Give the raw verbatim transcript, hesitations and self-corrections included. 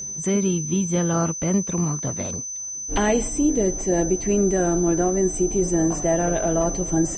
țării vizelor pentru moldoveni. I see that uh, between the Moldovan citizens there are a lot of